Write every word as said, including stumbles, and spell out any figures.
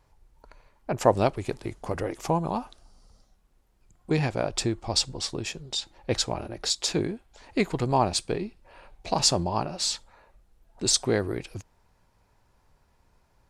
And from that we get the quadratic formula. We have our two possible solutions, x one and x two, equal to minus b plus or minus the square root of